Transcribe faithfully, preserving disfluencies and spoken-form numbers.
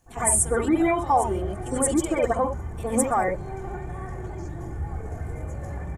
As for three-year-old Holly, he was each day with hope in his heart.